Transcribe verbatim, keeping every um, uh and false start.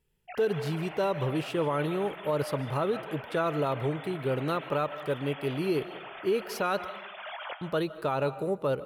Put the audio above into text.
उत्तरजीविता भविष्यवाणियों और संभावित उपचार लाभों की गणना प्राप्त करने के लिए एक साथ पारंपरिक कारकों पर